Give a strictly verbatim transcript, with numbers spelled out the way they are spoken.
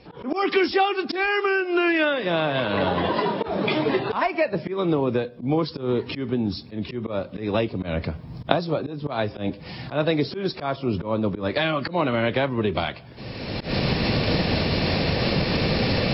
The workers shall determine the... Yeah, yeah, yeah. I get the feeling, though, that most of the Cubans in Cuba, they like America. That's what, that's what I think. And I think as soon as Castro's gone, they'll be like, oh, come on, America, everybody back.